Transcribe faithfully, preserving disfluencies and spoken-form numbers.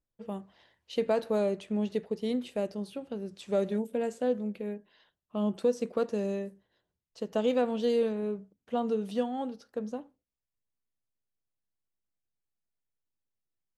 Enfin, je sais pas, toi, tu manges des protéines, tu fais attention, enfin, tu vas de ouf à la salle, donc euh, enfin, toi, c'est quoi? t'as- tu T'arrives à manger euh, plein de viande, des trucs comme ça?